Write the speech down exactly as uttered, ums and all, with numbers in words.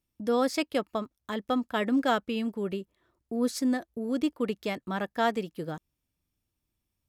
ദോശയ്ക്കൊപ്പം അൽപം കടുംകാപ്പിയും കൂടി ഊശ് ന്ന് ഊതി കുടിക്കാൻ മറക്കാതിരിക്കുക